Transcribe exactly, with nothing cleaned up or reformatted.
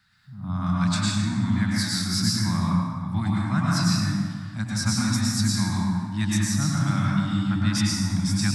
Очередную лекцию цикла «Войны памяти» — это совместный цикл ЕЦ-центра и Европейского университета